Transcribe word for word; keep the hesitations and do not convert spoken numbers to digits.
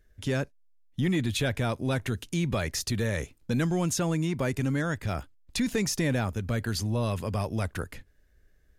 Yet? You need to check out Lectric E-Bikes today, the number one selling e-bike in America. Two things stand out that bikers love about Lectric.